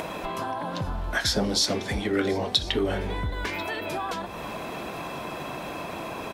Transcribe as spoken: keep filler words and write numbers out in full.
X M is something you really want to do, and